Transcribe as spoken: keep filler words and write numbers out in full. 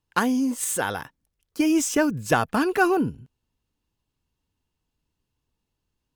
आइँ साला, के यी स्याउ जापानका हुन्?